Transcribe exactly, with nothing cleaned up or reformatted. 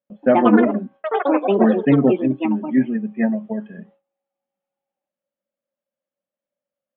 of several rhythms for a single instrument, usually the pianoforte.